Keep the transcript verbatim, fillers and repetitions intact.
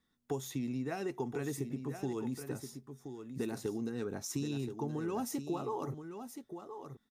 posibilidad de comprar ese tipo de futbolistas de la segunda de Brasil, como lo hace Ecuador.